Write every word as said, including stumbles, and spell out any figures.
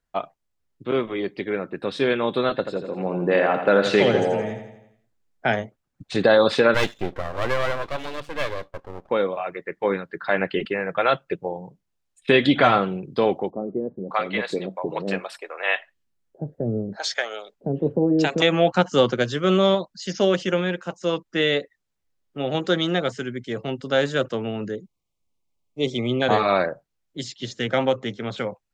あ、ブーブー言ってくるのって年上の大人たちだと思うんで、新しいそうですこう、ね。はい。時代を知らないっていうか、我々若者世代がやっぱこう声を上げてこういうのって変えなきゃいけないのかなってこう、正義はい。感どうこう関係なしにやっぱ関係思っちゃいますなしにやっぱけどね。思っちゃいますけどね。確かに、確かに、ちゃんとそういう啓蒙活動とか自分の思想を広める活動って、もう本当にみんながするべきで本当大事だと思うんで、ぜひみんなではい。意識して頑張っていきましょう。